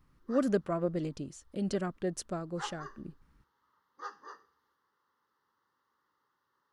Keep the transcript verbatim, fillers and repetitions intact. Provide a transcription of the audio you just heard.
What are the probabilities? Interrupted Spargo sharply.